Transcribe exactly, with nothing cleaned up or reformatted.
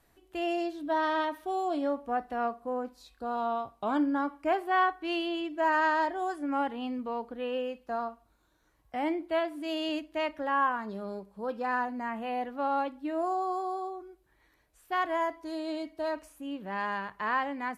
Tésbe folyó patakocska, annak közepébe rozmarin bokréta. Öntözzétek, lányok, hogy elnehér vagyjon, szeretőtök szíve el ne